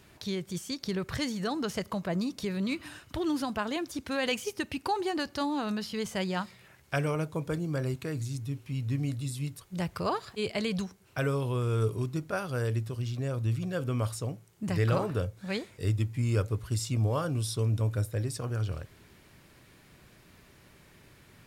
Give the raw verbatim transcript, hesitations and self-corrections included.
qui est ici, qui est le président de cette compagnie, qui est venu pour nous en parler un petit peu. Elle existe depuis combien de temps, euh, Monsieur Essaya ? Alors, la compagnie Malaika existe depuis deux mille dix-huit. D'accord. Et elle est d'où ? Alors, euh, au départ, elle est originaire de Villeneuve-de-Marsan, des Landes. Oui. Et depuis à peu près six mois, nous sommes donc installés sur Bergerac.